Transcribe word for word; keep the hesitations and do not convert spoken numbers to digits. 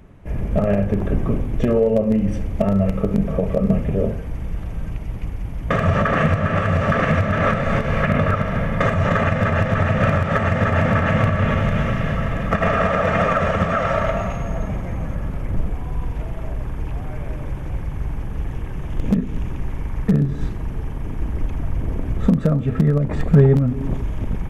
I had to do all on these and I couldn't cover on Naked Hill. Sometimes you feel like screaming.